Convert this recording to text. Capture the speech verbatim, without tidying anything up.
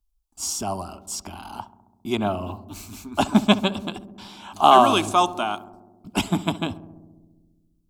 sellout ska, you know. um, I really felt that.